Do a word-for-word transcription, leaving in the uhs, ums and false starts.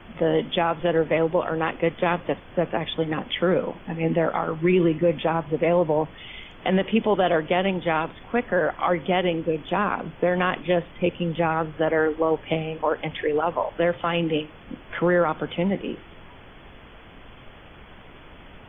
the jobs that are available are not good jobs. That's, that's actually not true. I mean, there are really good jobs available, and the people that are getting jobs quicker are getting good jobs. They're not just taking jobs that are low paying or entry level. They're finding career opportunities.